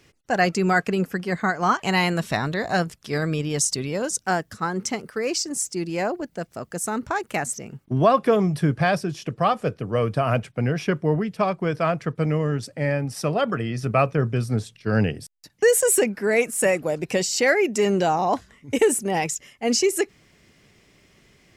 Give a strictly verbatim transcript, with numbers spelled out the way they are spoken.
But I do marketing for Gear Heartlock, and I am the founder of Gear Media Studios, a content creation studio with the focus on podcasting. Welcome to Passage to Profit, the road to entrepreneurship, where we talk with entrepreneurs and celebrities about their business journeys. This is a great segue because Sherry Dindal is next, and she's a